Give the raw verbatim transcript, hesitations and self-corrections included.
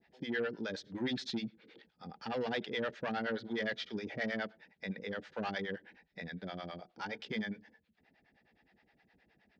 clear, less greasy. Uh, I like air fryers. We actually have an air fryer, and uh, I can